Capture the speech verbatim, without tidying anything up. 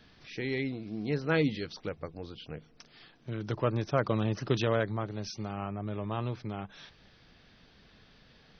się jej nie znajdzie w sklepach muzycznych. Dokładnie tak. Ona nie tylko działa jak magnes na, na melomanów, na